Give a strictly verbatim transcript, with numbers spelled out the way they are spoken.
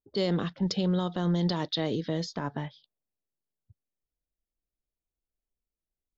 dim ac yn teimlo fel mynd adre i fy ystafell.